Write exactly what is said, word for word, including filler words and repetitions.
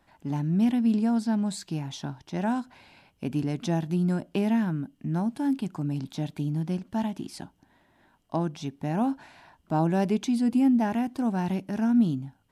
La meravigliosa moschea Shah-Cheragh ed il giardino Iram, noto anche come il Giardino del Paradiso. Oggi però Paolo ha deciso di andare a trovare Ramin,